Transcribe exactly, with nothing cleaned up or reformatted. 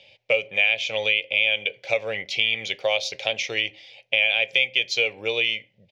both nationally and covering teams across the country. And I think it's a really